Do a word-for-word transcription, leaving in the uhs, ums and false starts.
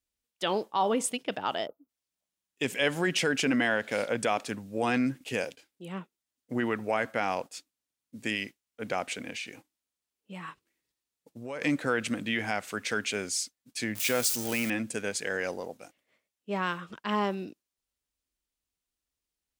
don't always think about it. If every church in America adopted one kid, yeah, we would wipe out the adoption issue. Yeah. What encouragement do you have for churches to just lean into this area a little bit? Yeah. Um,